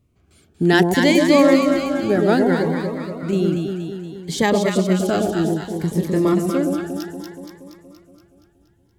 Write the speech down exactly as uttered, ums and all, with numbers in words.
Not today, Zori. We're Run The shadow of herself is considered a monster.